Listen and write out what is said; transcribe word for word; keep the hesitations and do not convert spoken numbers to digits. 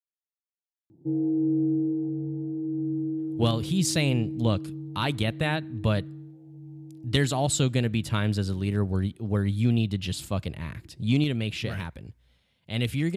Well, he's saying, look, I get that, but there's also going to be times as a leader where where you need to just fucking act. You need to make shit right. happen. And if you're